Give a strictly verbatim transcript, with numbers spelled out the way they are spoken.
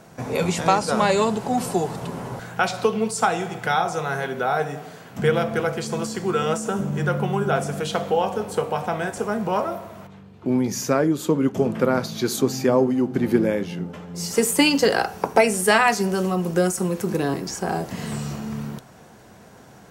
É o espaço é, maior do conforto. Acho que todo mundo saiu de casa, na realidade, pela, pela questão da segurança e da comodidade. Você fecha a porta do seu apartamento, você vai embora. Um ensaio sobre o contraste social e o privilégio. Você sente a paisagem dando uma mudança muito grande, sabe?